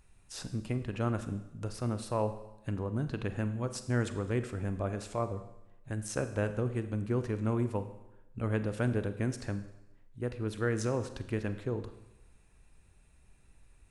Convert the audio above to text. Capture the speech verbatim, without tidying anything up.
and came to Jonathan, the son of Saul, and lamented to him what snares were laid for him by his father, and said that though he had been guilty of no evil, nor had offended against him, yet he was very zealous to get him killed.